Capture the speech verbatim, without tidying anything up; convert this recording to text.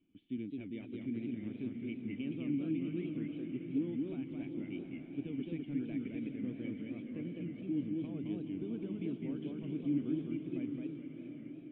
Students have the opportunity to participate in hands-on learning and research with world-class faculty. With over six hundred academic programs across seventeen schools and colleges, Philadelphia's largest public university provides